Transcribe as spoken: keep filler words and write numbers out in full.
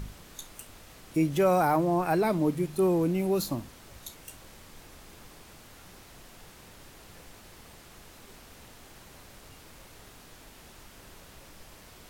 Ìjọ àwọn alámòójútó oníwòsàn.